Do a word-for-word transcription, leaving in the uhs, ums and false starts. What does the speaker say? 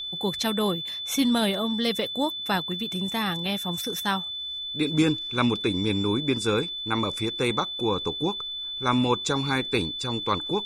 cuộc trao đổi. Xin mời ông Lê Vệ Quốc và quý vị thính giả nghe phóng sự sau. Điện Biên là một tỉnh miền núi biên giới nằm ở phía tây bắc của Tổ quốc, là một trong hai tỉnh trong toàn quốc